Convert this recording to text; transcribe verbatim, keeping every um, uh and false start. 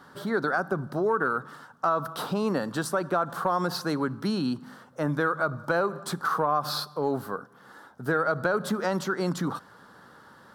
here. They're at the border of Canaan, just like God promised they would be, and they're about to cross over. They're about to enter into